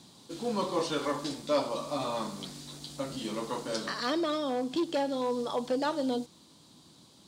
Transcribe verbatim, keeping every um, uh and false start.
Como você racontava aqui, no café? Ah non, qui on, on peut là,